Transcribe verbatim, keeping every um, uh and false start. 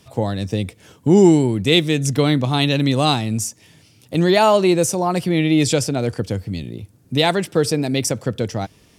popcorn and think, ooh, David's going behind enemy lines. In reality, the Solana community is just another crypto community. The average person that makes up CryptoTribe